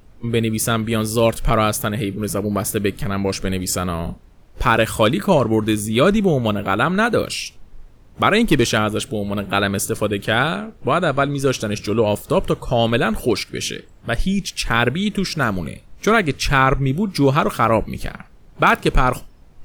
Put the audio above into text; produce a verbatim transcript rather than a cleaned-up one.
بنویسن بیان زارت پرا از تن حیوان زبون بسته بکنن باش بنویسن ها. پر خالی کاربرد زیادی به عنوان قلم نداشت. برای اینکه بشه ازش به عنوان قلم استفاده کرد باید اول میذاشتنش جلو آفتاب تا کاملا خشک بشه و هیچ چربی توش نمونه، چون اگه چرب می بود جوهر رو خراب میکرد. بعد که پر